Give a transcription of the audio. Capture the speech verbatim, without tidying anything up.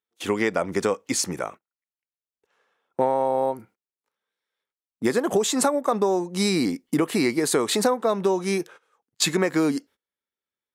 기록에 남겨져 있습니다. 어, 예전에 고 신상욱 감독이 이렇게 얘기했어요. 신상욱 감독이 지금의 그